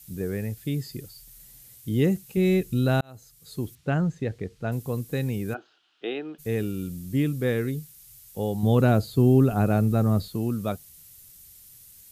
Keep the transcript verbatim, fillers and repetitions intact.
de beneficios. Y es que las sustancias que están contenidas en el bilberry o mora azul, arándano azul,